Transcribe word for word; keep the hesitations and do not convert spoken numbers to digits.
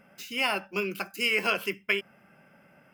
เชี่ยมึงสักทีเหอะสิบปี